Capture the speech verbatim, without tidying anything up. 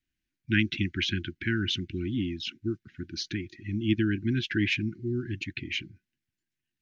nineteen percent of Paris employees work for the state in either administration or education.